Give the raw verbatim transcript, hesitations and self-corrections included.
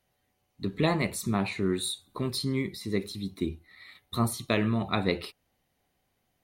The Planet Smashers continue ses activités, principalement avec '.